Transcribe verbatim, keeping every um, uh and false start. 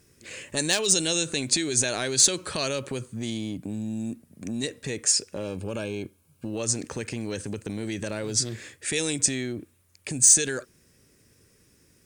And that was another thing, too, is that I was so caught up with the n- nitpicks of what I wasn't clicking with with the movie that I was mm-hmm. failing to consider